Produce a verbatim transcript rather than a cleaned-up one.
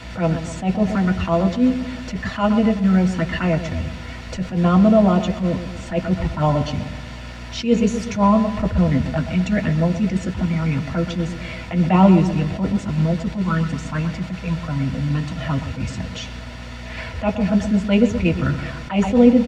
from psychopharmacology to cognitive neuropsychiatry to phenomenological psychopathology. She is a strong proponent of inter and multidisciplinary approaches and values the importance of multiple lines of scientific inquiry in mental health research. Doctor Humpson's latest paper, Isolated